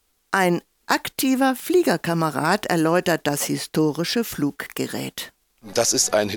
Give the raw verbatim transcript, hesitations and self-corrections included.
Ein aktiver Fliegerkamerad erläutert das historische Fluggerät. Das ist ein